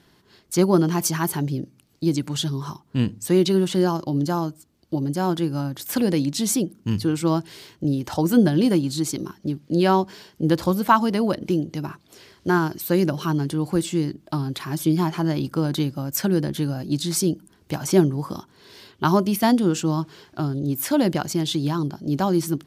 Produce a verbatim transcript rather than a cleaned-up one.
结果呢它其他产品业绩不是很好，嗯，所以这个就涉及到我们叫我们叫这个策略的一致性，嗯，就是说你投资能力的一致性嘛，你你要你的投资发挥得稳定，对吧？那所以的话呢，就是会去嗯、呃、查询一下它的一个这个策略的这个一致性表现如何。然后第三就是说，嗯、呃，你策略表现是一样的，你到底是